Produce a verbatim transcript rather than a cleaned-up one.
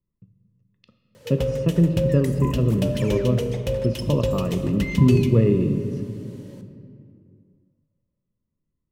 That second fidelity element, however, was qualified in two ways.